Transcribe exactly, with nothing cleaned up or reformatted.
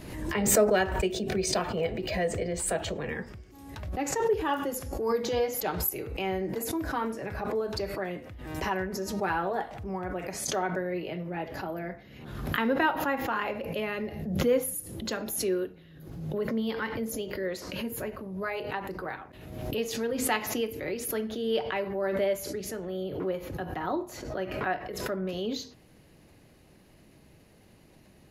I'm so glad that they keep restocking it because it is such a winner. Next up, we have this gorgeous jumpsuit, and this one comes in a couple of different patterns as well, more of like a strawberry and red color. I'm about five five, and this jumpsuit with me in sneakers hits like right at the ground. It's really sexy, it's very slinky. I wore this recently with a belt, like uh, it's from Mage.